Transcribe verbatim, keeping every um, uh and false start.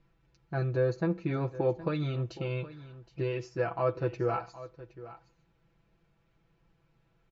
And uh, thank you for pointing this out to us.